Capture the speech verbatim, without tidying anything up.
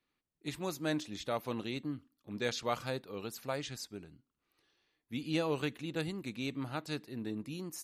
Ich muss menschlich davon reden, um der Schwachheit eures Fleisches willen. Wie ihr eure Glieder hingegeben hattet in den Dienst,